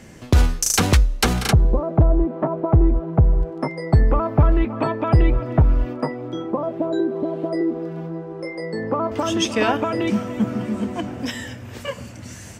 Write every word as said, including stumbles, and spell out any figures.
Troszeczkę.